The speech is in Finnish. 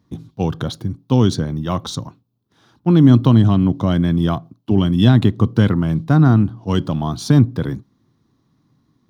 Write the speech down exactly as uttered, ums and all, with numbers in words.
podcastin toiseen jaksoon. Mun nimi on Toni Hannukainen ja tulen jääkiekkotermein tänään hoitamaan sentterin.